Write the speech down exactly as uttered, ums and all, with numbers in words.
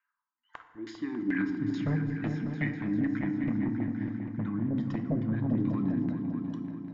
Le siège de la station est situé à Newcastle, dans l'unité urbaine de Grenade.